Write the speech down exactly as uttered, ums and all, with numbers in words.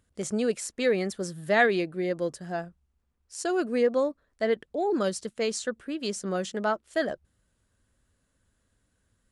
This new experience was very agreeable to her. So agreeable that it almost effaced her previous emotion about Philip.